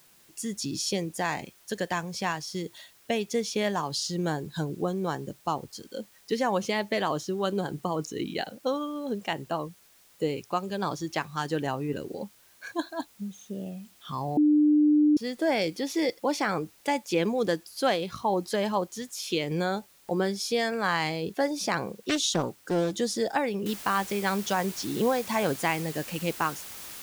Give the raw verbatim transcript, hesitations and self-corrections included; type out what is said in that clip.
自己现在这个当下是被这些老师们很温暖的抱着的，就像我现在被老师温暖抱着一样，哦，很感动。对，光跟老师讲话就疗愈了我。谢谢。好哦，其实对，就是我想在节目的最后最后之前呢，我们先来分享一首歌，就是二零一八这张专辑，因为它有在那个 K K B O X